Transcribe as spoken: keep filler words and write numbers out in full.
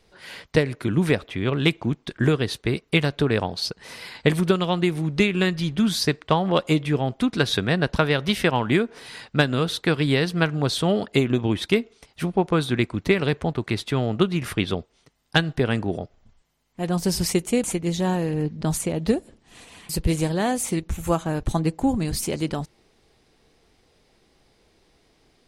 tels que l'ouverture, l'écoute, le respect et la tolérance. Elle vous donne rendez-vous dès lundi douze septembre et durant toute la semaine à travers différents lieux, Manosque, Riez, Mallemoisson et Le Brusquet. Je vous propose de l'écouter, elle répond aux questions d'Odile Frison. Anne Perrin-Gouron. La danse de société, c'est déjà euh, danser à deux. Ce plaisir-là, c'est pouvoir euh, prendre des cours, mais aussi aller danser.